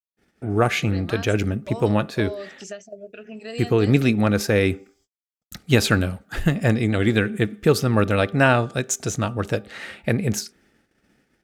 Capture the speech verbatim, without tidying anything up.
rushing to Además, judgment. People want ojo, to o quizás hay otros people ingredientes. immediately want to say yes or no. And you know, it either it appeals to them or they're like, no, it's just not worth it. And it's